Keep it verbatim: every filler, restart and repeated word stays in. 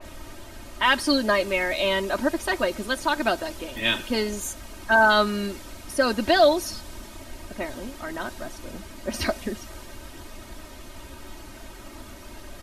absolute nightmare, and a perfect segue, because let's talk about that game. Yeah. Because, um, so the Bills, apparently, are not resting their starters.